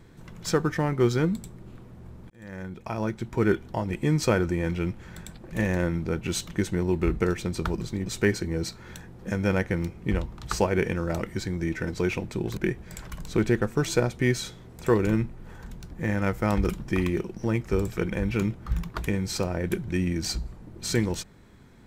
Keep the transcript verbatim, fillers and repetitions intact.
Sepratron goes in, and I like to put it on the inside of the engine, and that just gives me a little bit of better sense of what this needle spacing is, and then I can, you know, slide it in or out using the translational tools to be. So we take our first S A S piece, throw it in, and I found that the length of an engine inside these singles